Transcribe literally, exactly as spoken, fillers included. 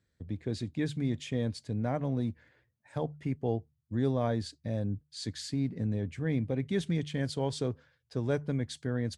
because it gives me a chance to not only help people realize and succeed in their dream, but it gives me a chance also to let them experience